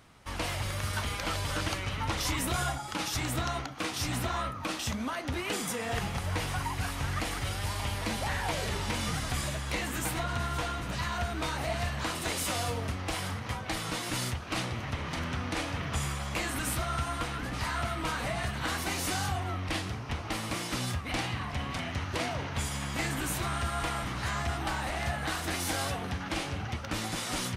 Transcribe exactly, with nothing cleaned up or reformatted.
She's love, she's love, she's love, she might be dead. Is this love out of my head? I think so. Is this love out of my head? I think so. Yeah. Is this love out of my head? I think so.